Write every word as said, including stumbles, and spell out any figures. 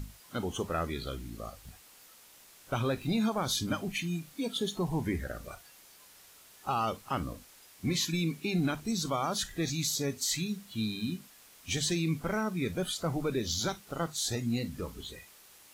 Nebo co právě zažíváte. Tahle kniha vás naučí, jak se z toho vyhrabat. A ano, myslím i na ty z vás, kteří se cítí, že se jim právě ve vztahu vede zatraceně dobře.